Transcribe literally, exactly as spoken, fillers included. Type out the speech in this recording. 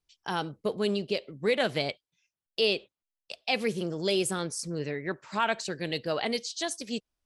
Um, but when you get rid of it, it, everything lays on smoother. Your products are going to go. And it's just, if you